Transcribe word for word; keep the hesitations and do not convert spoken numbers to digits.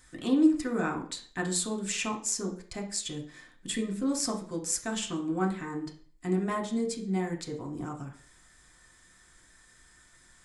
I'm aiming throughout at a sort of shot silk texture between philosophical discussion on the one hand and imaginative narrative on the other.